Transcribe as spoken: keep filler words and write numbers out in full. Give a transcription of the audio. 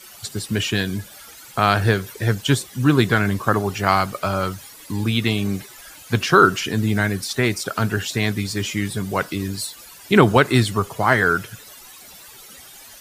Justice Mission uh, have have just really done an incredible job of leading the church in the United States to understand these issues and what is, you know, what is required